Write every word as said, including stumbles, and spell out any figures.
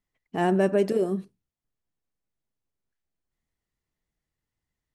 Ah, vai, vai tu.